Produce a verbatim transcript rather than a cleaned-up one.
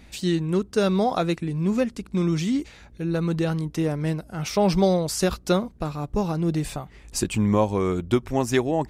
Puis notamment avec les nouvelles technologies, la modernité amène un changement certain par rapport à nos défunts. C'est une mort deux point zéro en